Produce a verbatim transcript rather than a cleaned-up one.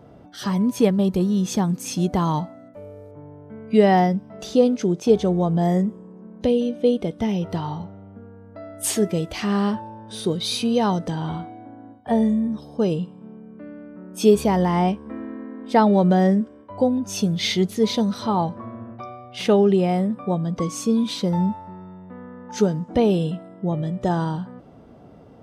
韩姐妹的意向祈祷，愿天主借着我们卑微的代祷，赐给她所需要的恩惠。接下来，让我们恭请十字圣号，收敛我们的心神，准备我们的